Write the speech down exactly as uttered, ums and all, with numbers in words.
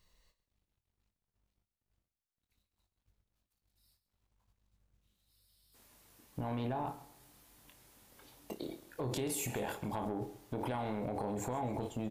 Non mais là, ok, super, bravo. Donc là, on, encore une fois, on continue